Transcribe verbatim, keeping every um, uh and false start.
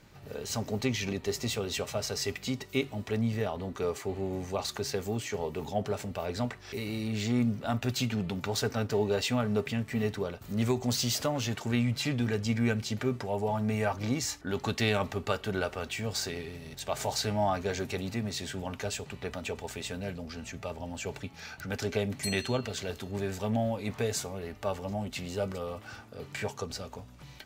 Euh, sans compter que je l'ai testé sur des surfaces assez petites et en plein hiver, donc il euh, faut voir ce que ça vaut sur de grands plafonds par exemple. Et j'ai un petit doute, donc pour cette interrogation, elle n'obtient qu'une étoile. Niveau consistance, j'ai trouvé utile de la diluer un petit peu pour avoir une meilleure glisse. Le côté un peu pâteux de la peinture, c'est pas forcément un gage de qualité, mais c'est souvent le cas sur toutes les peintures professionnelles, donc je ne suis pas vraiment surpris. Je mettrai quand même qu'une étoile parce que je la trouvais vraiment épaisse, hein, et pas vraiment utilisable euh, euh, pure comme ça, quoi.